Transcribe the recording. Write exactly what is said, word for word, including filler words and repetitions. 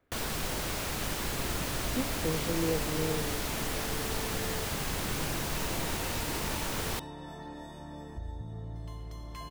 Железные.